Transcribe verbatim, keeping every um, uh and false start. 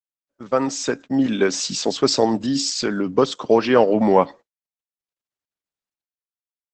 vingt-sept mille six cent soixante-dix, le Bosc Roger en Roumois.